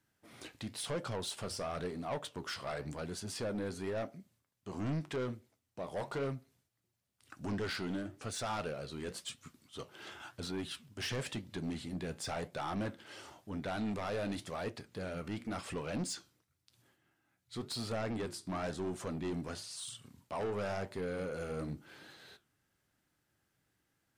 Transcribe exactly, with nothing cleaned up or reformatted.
die Zeughausfassade in Augsburg schreiben, weil das ist ja eine sehr berühmte, barocke, wunderschöne Fassade. Also jetzt so. Also ich beschäftigte mich in der Zeit damit und dann war ja nicht weit der Weg nach Florenz. Sozusagen jetzt mal so von dem, was Bauwerke, ähm,